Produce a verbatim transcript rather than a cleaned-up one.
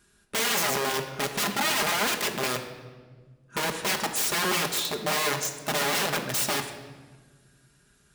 pleases me, but the way it looked at me. I felt it so much at last that I laughed at myself.